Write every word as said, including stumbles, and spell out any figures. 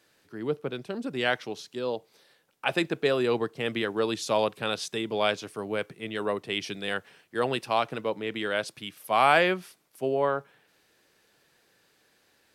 agree with. But in terms of the actual skill, I think that Bailey Ober can be a really solid kind of stabilizer for whip in your rotation there. You're only talking about maybe your S P five, four.